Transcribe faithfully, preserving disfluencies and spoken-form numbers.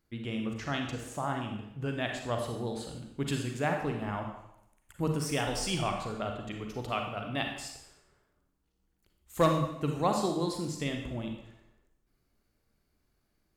game of trying to find the next Russell Wilson, which is exactly now what the Seattle Seahawks are about to do, which we'll talk about next. From the Russell Wilson standpoint,